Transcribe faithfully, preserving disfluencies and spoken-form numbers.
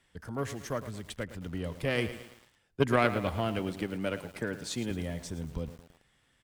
The commercial truck is expected to be okay. The driver of the Honda was given medical care at the scene of the accident, but